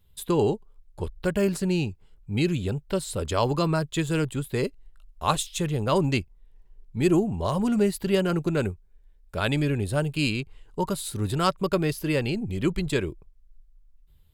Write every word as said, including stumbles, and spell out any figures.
తో కొత్త టైల్స్ని మీరు ఎంత సజావుగా మ్యాచ్ చేసారో చూస్తే ఆశ్చర్యంగా ఉంది! మీరు మామూలు మేస్త్రి అని అనుకున్నాను, కానీ మీరు నిజానికి ఒక సృజనాత్మక మేస్త్రి అని నిరూపించారు.